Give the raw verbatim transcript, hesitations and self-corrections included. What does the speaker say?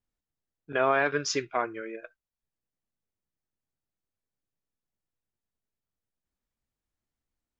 No, I haven't seen Ponyo yet.